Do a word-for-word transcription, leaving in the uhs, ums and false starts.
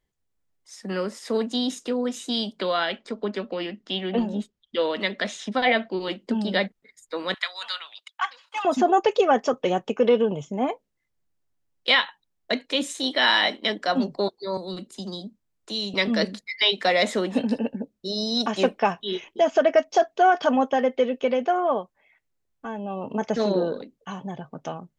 その、掃除してほしいとはちょこちょこ言っているんでうん。すけど、なんかしばらくうん。時が経つとまた戻るみあ、でもたいな。その時はちょっとやってくれるんですね。いや、私がなんかうん。向こうのお家に行って、なんか汚うん。いから掃除機いいっあ、てそっか。言って、じゃあそれがちょっとは保たれてるけれど、あの、またすぐ、そう、あ、なるほど。